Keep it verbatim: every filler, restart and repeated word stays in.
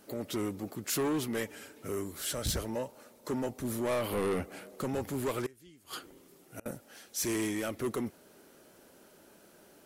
compte beaucoup de choses, mais euh, sincèrement, comment pouvoir, euh, comment pouvoir les vivre, hein? C'est un peu comme